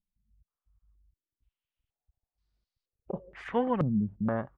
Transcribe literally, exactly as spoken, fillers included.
あ、そうなんですね。